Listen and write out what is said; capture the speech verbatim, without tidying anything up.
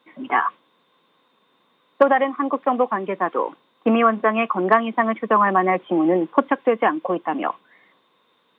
있습니다. 또 다른 한국 정보 관계자도 김 위원장의 건강 이상을 추정할 만한 징후는 포착되지 않고 있다며